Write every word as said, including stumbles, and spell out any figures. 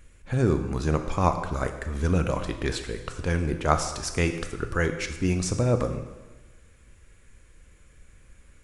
Home was in a park-like, villa-dotted district that only just escaped the reproach of being suburban.